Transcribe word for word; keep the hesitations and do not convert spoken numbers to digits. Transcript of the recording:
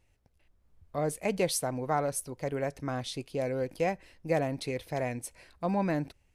Az egyes számú választókerület másik jelöltje, Gelencsér Ferenc, a Momentum